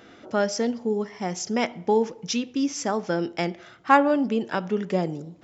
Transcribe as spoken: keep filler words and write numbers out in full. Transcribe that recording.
person who has met both G P Selvam and Harun Bin Abdul Ghani